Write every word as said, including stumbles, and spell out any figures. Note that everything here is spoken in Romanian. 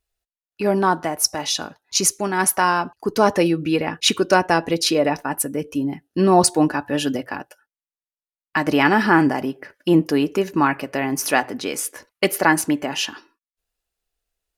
You're not that special. Și spun asta cu toată iubirea și cu toată aprecierea față de tine. Nu o spun ca pe o judecată. Adriana Handaric, Intuitive Marketer and Strategist, îți transmite așa.